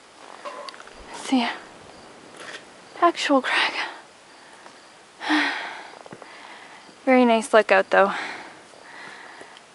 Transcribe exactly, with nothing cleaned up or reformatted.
Let's see. Actual crag. Very nice lookout though.